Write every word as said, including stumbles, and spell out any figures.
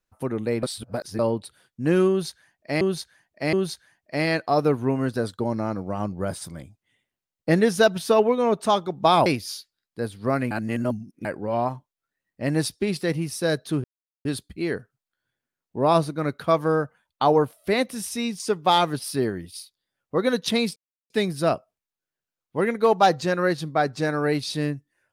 for the latest results, news, and news, and news, and other rumors that's going on around wrestling. In this episode, we're going to talk about Ace that's running on Night Raw and the speech that he said to his peer. We're also going to cover our Fantasy Survivor Series. We're going to change things up. We're going to go by generation by generation